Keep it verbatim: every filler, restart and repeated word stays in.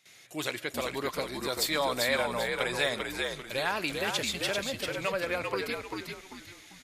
Scusa, rispetto alla burocratizzazione erano presenti, reali invece sinceramente per il nome del realpolitik